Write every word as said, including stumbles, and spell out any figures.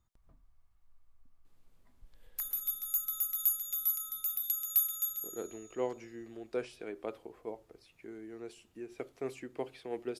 Voilà, donc lors du montage, serrez pas trop fort parce qu'il y en a, il y a certains supports qui sont en plastique